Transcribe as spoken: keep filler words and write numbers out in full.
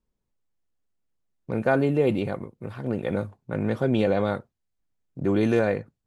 มันก็เรื่อยๆดีครับมันภาคหนึ่งกันเนาะมันไม่ค่อยมีอะไรมากดูเรื่อย